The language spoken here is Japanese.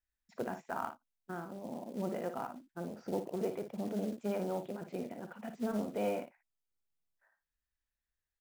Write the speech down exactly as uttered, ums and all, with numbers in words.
宿田さあのモデルがあのすごく売れてて本当に一年納期待ちみたいな形なので